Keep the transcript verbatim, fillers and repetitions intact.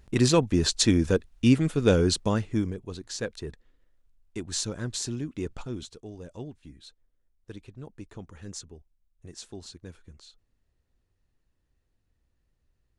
It is obvious, too, that even for those by whom it was accepted, it was so absolutely opposed to all their old views that it could not be comprehensible in its full significance.